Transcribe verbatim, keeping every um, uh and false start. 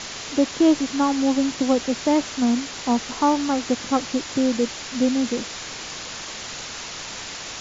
The case is now moving towards assessment of how much the club should pay the damages.